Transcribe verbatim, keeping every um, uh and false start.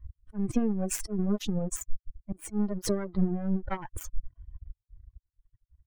Fantine was still motionless, and seemed absorbed in her own thoughts.